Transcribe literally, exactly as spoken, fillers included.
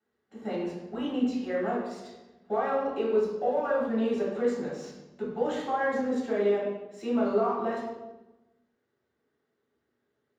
The things we need to hear most. While it was all over the news at Christmas, the bushfires in Australia seem a lot less